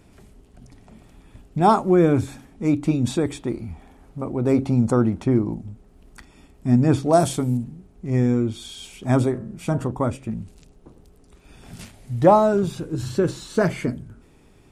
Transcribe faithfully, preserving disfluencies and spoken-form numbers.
Not with eighteen sixty, but with eighteen thirty-two. And this lesson is, has a central question. Does secession